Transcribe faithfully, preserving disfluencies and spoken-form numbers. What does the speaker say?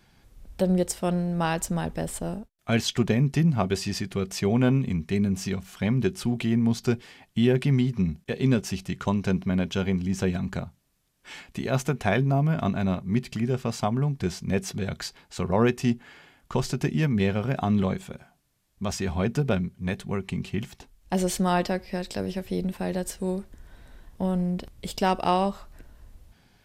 dann wird es von Mal zu Mal besser. Als Studentin habe sie Situationen, in denen sie auf Fremde zugehen musste, eher gemieden, erinnert sich die Content-Managerin Lisa Janka. Die erste Teilnahme an einer Mitgliederversammlung des Netzwerks Sorority kostete ihr mehrere Anläufe. Was ihr heute beim Networking hilft? Also Smalltalk gehört, glaube ich, auf jeden Fall dazu. Und ich glaube auch,